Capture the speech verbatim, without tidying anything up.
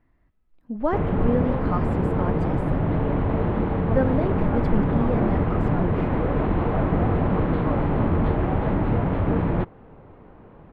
What really causes autism? The link between E M F exposure